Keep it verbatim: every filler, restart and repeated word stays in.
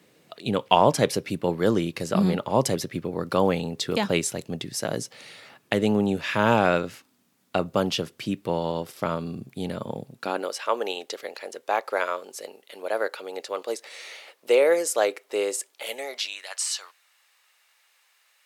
you know, all types of people really, because mm-hmm. I mean, all types of people were going to a yeah. place like Medusa's. I think when you have a bunch of people from, you know, God knows how many different kinds of backgrounds and, and whatever coming into one place, there is like this energy that's